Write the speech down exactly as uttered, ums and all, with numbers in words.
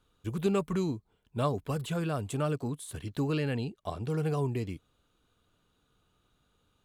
ఎదుగుతున్నప్పుడు నా ఉపాధ్యాయుల అంచనాలకు సరితూగలేనని ఆందోళనగా ఉండేది.